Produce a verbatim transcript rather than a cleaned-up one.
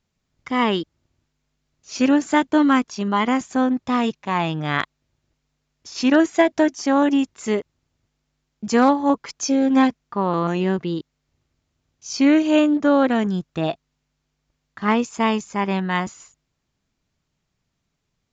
会、城里町マラソン大会が、城里町立城北中学校及び周辺道路にて開催されます。